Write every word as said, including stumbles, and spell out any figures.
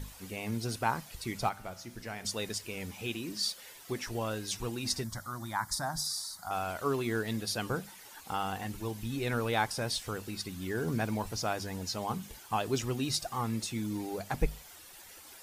Games is back to talk about Supergiant's latest game, Hades, which was released into early access uh, earlier in December, uh, and will be in early access for at least a year, metamorphosizing and so on. Uh, it was released onto Epic